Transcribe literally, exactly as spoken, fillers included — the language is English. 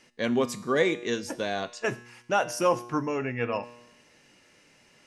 And what's great is that not self-promoting at all.